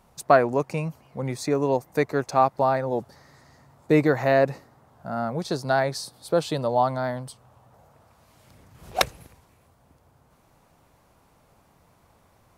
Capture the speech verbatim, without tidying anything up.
just by looking. When you see a little thicker top line, a little bigger head, uh, which is nice, especially in the long irons.